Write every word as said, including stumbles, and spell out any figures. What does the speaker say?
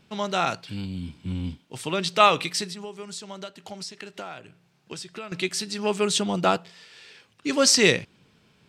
no mandato? Uhum. Ô fulano de tal, o que, que você desenvolveu no seu mandato e como secretário? Ô ciclano, o que, que você desenvolveu no seu mandato? E você?